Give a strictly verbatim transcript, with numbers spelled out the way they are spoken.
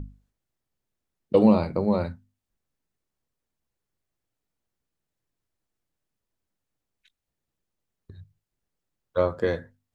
Đúng rồi, đúng rồi. Rồi, ok.